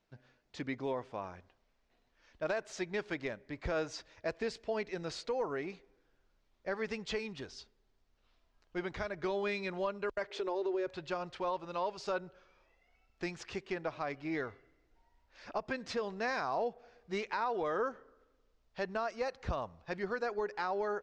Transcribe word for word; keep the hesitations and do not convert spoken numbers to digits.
to be glorified. Now that's significant because at this point in the story, everything changes. We've been kind of going in one direction all the way up to John twelve, and then all of a sudden, things kick into high gear. Up until now, the hour had not yet come. Have you heard that word hour